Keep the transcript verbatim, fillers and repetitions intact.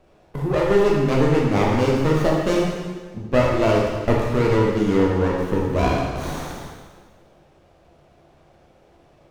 Whoever would never get nominated for something, but like a Creator of the Year award for that.